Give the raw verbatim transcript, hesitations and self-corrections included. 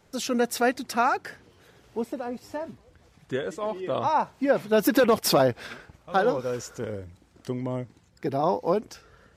Das ist schon der zweite Tag. Wo ist denn eigentlich Sam? Der ist auch da. Ah, hier, da sind ja noch zwei. Hallo, Hallo. Da ist äh, Dungmal. Genau, und?